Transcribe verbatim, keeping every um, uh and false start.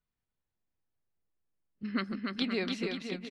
Gidiyor bir şey.